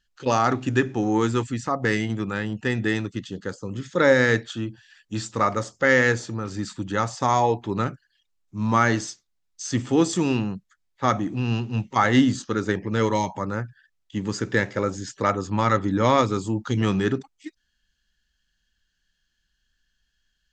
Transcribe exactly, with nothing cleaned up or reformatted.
Claro que depois eu fui sabendo, né, entendendo que tinha questão de frete, estradas péssimas, risco de assalto, né? Mas se fosse um, sabe, um, um país, por exemplo, na Europa, né, que você tem aquelas estradas maravilhosas, o caminhoneiro